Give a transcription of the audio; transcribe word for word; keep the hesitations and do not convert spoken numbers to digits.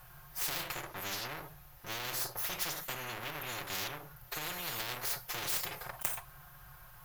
Flicker Vision was featured in the video game Tony Hawk's Pro Skater.